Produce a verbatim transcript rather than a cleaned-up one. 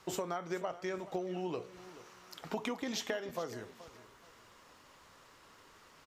Bolsonaro debatendo com o Lula. Porque o que eles querem fazer?